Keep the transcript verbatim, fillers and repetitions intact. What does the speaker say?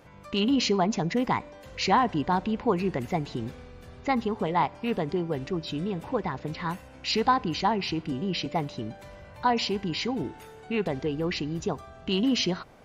比利时顽强追赶，十二比八逼迫日本暂停。暂停回来，日本队稳住局面，扩大分差，十八比十二时比利时暂停，二十比十五，日本队优势依旧，比利时。